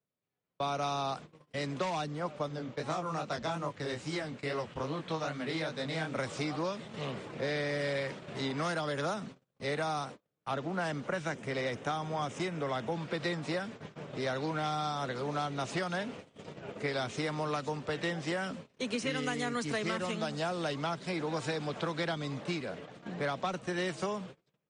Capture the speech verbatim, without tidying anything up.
para en dos años, cuando empezaron a atacarnos, que decían que los productos de Almería tenían residuos, eh, y no era verdad. Era algunas empresas que le estábamos haciendo la competencia y algunas, algunas naciones que le hacíamos la competencia y quisieron y dañar nuestra quisieron imagen. dañar la imagen y luego se demostró que era mentira. Pero aparte de eso,